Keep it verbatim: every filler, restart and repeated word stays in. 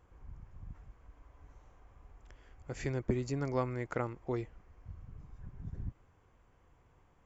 афина перейди на главный экран ой